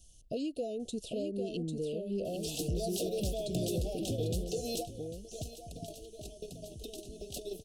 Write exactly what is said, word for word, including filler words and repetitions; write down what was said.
Are you going to throw you me in to there? He asked as you were captain of the boys.